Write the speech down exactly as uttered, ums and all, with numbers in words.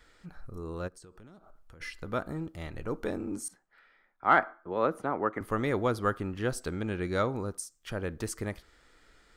Let's open up. Push the button and it opens. All right, well, it's not working for me. It was working just a minute ago. Let's try to disconnect.